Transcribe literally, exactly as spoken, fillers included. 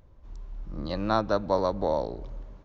не надо балабол